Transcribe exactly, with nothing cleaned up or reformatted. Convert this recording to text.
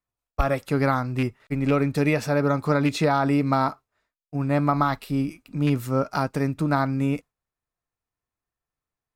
parecchio grandi, quindi loro in teoria sarebbero ancora liceali, ma un Emma Mackey Miv a trentuno anni